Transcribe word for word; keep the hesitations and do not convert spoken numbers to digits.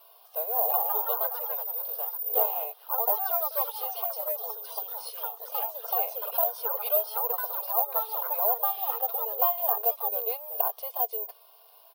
그거만 제가 누드 사진이라 네. 어쩔 수 없이 사진을 못 전시, 생체, 현실 이런 식으로 바꿀 수밖에 없었고요. 돈 빨리 안 갚으면은 나체 사진